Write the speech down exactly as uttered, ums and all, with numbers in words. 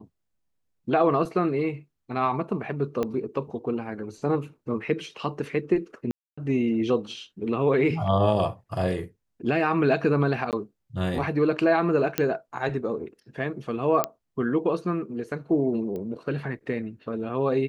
لا، وانا اصلا ايه، انا عامه بحب الطبيخ الطبخ وكل حاجه، بس انا ما بحبش اتحط في حته ان حد يجادج اللي هو ايه. اه، اي، لا يا عم الاكل ده مالح قوي. اي، واحد يقول لك لا يا عم ده الاكل لا عادي بقى، فاهم؟ فاللي هو كلكم اصلا لسانكم مختلف عن التاني، فاللي هو ايه،